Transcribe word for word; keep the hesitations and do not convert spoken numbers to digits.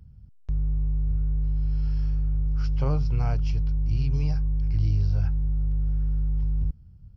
что значит имя лиза